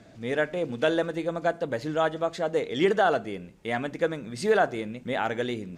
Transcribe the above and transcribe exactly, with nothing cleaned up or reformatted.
මේ රටේ මුදල් ඇමතිකම ගත්ත බැසිල් රාජපක්ෂ අද එළියට දාලා තියෙන්නේ. ඒ ඇමතිකමෙන් විසි වෙලා තියෙන්නේ මේ අරගලයේ හින්දා.